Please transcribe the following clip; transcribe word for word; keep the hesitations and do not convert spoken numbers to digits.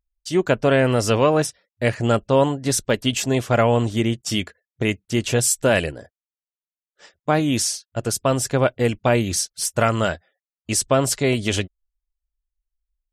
статью, которая называлась «Эхнатон. Деспотичный фараон-еретик. Предтеча Сталина». «Паис» от испанского «эль паис» — «страна», испанское ежедневное